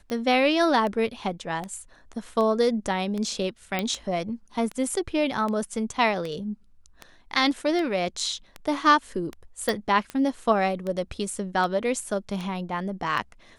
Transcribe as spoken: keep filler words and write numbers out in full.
The very elaborate headdress, the folded diamond-shaped French hood, has disappeared almost entirely. And for the rich, the half-hoop, set back from the forehead with a piece of velvet or silk to hang down the back,